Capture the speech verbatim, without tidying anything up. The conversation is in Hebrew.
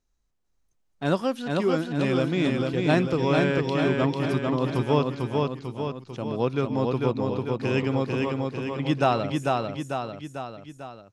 אני לא חושב שזה כאילו נעלמים, כי עדיין אתה רואה כאילו גם קבוצות מאוד טובות, טובות, טובות, שאמורות להיות מאוד טובות, מאוד טובות, כרגע מאוד טובות, נגיד דאלאס, נגיד דאלאס, נגיד דאלאס.